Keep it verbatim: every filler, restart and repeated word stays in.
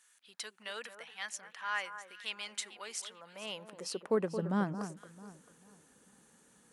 He took note of the handsome tithes that came into Oyster le Main for the support of the monks.